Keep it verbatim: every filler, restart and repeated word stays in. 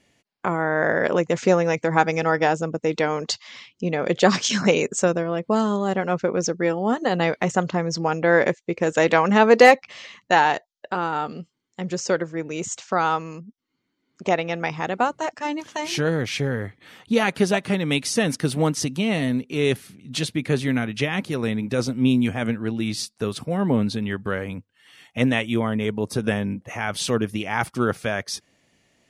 are like, they're feeling like they're having an orgasm, but they don't, you know, ejaculate. So they're like, well, I don't know if it was a real one. And I, I sometimes wonder if, because I don't have a dick, that um, I'm just sort of released from getting in my head about that kind of thing. Sure, sure. Yeah, because that kind of makes sense. Because once again, if just because you're not ejaculating doesn't mean you haven't released those hormones in your brain and that you aren't able to then have sort of the after effects